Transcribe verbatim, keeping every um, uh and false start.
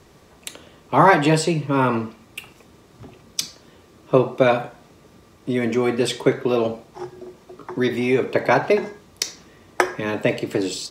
All right, Jesse. Um, hope uh, you enjoyed this quick little review of Tecate. And thank you for